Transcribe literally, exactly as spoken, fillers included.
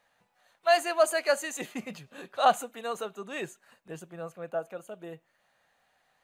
Mas e você que assiste esse vídeo? Qual a sua opinião sobre tudo isso? Deixa sua opinião nos comentários, quero saber.